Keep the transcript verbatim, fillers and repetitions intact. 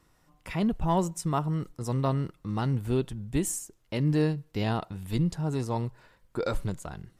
keine Pause zu machen, sondern man wird bis Ende der Wintersaison geöffnet sein.